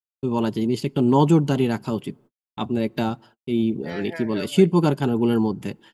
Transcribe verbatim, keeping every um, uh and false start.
বলা যায় জিনিসটা একটা নজরদারি রাখা উচিত। আপনার একটা এই হ্যাঁ, মানে কি হ্যাঁ, বলে হ্যাঁ ভাই। শিল্প কারখানাগুলোর মধ্যে।